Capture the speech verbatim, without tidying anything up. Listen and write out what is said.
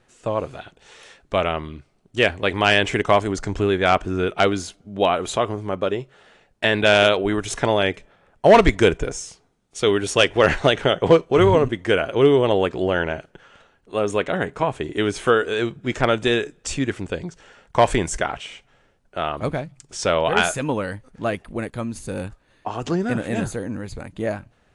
thought of that. But um, yeah, like my entry to coffee was completely the opposite. I was what I was talking with my buddy, and uh, we were just kind of like, I want to be good at this. So we're just like, we're like, all right, what, what do we want to be good at? What do we want to like learn at? I was like, all right, coffee. It was for it, we kind of did two different things, coffee and scotch. Um, okay. So very I, similar, like when it comes to oddly enough, in, in yeah. a certain respect, yeah.